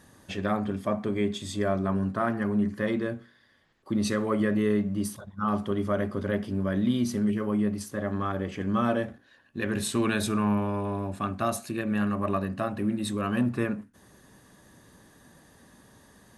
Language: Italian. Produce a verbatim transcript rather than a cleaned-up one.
piace tanto il fatto che ci sia la montagna, quindi il Teide, quindi se hai voglia di, di stare in alto, di fare ecco trekking vai lì, se invece hai voglia di stare a mare c'è il mare, le persone sono fantastiche, me ne hanno parlato in tante, quindi sicuramente